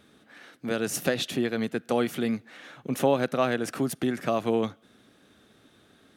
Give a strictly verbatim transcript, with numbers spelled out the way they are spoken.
Wir werden das Fest feiern mit den Täuflingen. Und vorher dran hat er ein cooles Bild von